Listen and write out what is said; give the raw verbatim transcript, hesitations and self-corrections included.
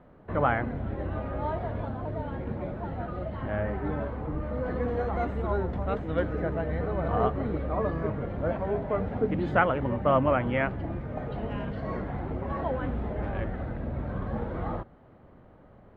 các bạn. Đây. Đó. Chính xác là cái phần tôm các bạn nha.